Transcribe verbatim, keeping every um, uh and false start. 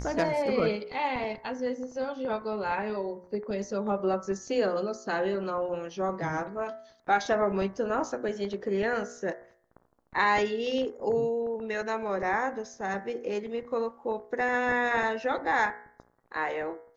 Sei, é, às vezes eu jogo lá, eu fui conhecer o Roblox esse ano, sabe? Eu não jogava, eu achava muito, nossa, coisinha de criança. Aí o meu namorado, sabe, ele me colocou pra jogar. Aí eu